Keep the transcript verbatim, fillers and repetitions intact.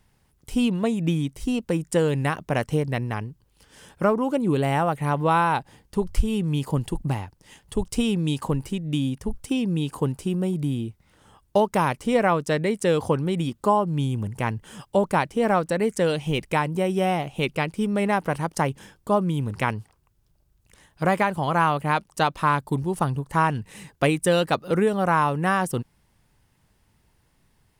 ที่ไม่ดีที่ไปเจอณประเทศนั้นๆเรารู้กันอยู่แล้วอะครับว่าทุกที่มีคนทุกแบบทุกที่มีคนที่ดีทุกที่มีคนที่ไม่ดีโอกาสที่เราจะได้เจอคนไม่ดีก็มีเหมือนกันโอกาสที่เราจะได้เจอเหตุการณ์แย่ๆเหตุการณ์ที่ไม่น่าประทับใจก็มีเหมือนกันรายการของเราครับจะพาคุณผู้ฟังทุกท่านไปเจอกับเรื่องราวน่าสน